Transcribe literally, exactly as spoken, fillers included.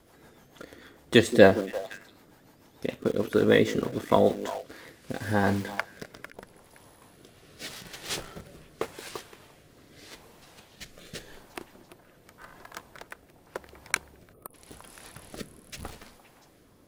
just to get a quick observation of the fault at hand.